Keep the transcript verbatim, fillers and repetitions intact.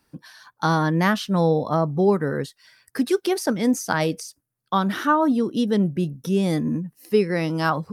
uh, national uh, borders. Could you give some insights on how you even begin figuring out